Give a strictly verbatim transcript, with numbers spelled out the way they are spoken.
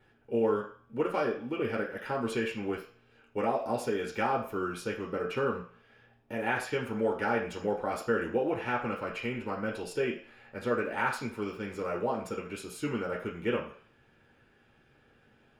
Or what if I literally had a, a conversation with what I'll, I'll say is God, for sake of a better term, and ask him for more guidance or more prosperity? What would happen if I changed my mental state and started asking for the things that I want instead of just assuming that I couldn't get them?